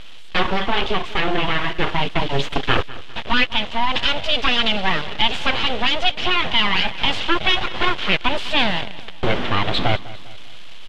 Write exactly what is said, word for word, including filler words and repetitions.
And we're going to accelerate our recovery for years to come. Walking through an empty dining room that some horrendous caregiver is hoping will happen soon. With promise,